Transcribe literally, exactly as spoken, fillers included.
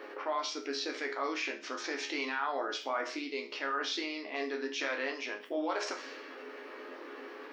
across the Pacific Ocean for fifteen hours by feeding kerosene into the jet engine. Well, what if the